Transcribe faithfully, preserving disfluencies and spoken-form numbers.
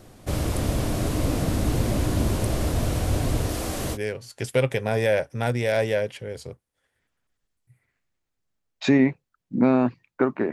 Videos, que espero que nadie, nadie haya hecho eso. Sí, ah, creo que